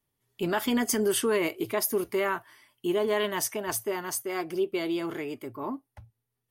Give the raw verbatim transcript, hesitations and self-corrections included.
Imajinatzen duzue ikasturtea irailaren azken astean hastea gripeari aurre egiteko?